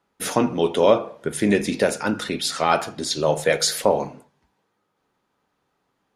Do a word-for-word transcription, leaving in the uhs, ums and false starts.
Im Frontmotor befindet sich das Antriebsrad des Laufwerks vorn.